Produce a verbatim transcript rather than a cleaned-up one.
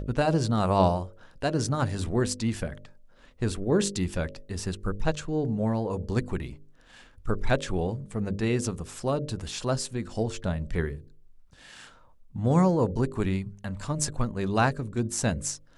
But that is not all. That is not his worst defect. His worst defect is his perpetual moral obliquity, perpetual from the days of the flood to the Schleswig-Holstein period. Moral obliquity and consequently lack of good sense